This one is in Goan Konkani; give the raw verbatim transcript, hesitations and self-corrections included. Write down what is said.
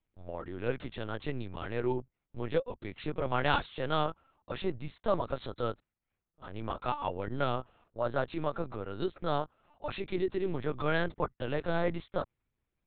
मॉड्यूलर किचनाचें निमाणें रूप म्हजे अपेक्षे प्रमाणें आसचें ना अशें दिसता म्हाका सतत, आनी म्हाका आवडना वा जाची म्हाका गरजच ना अशें कितें तरी म्हज्या गळ्यांत पडटलें काय दिसता.